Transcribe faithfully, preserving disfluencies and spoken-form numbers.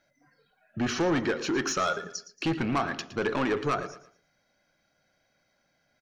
Before we get too excited, keep in mind that it only applies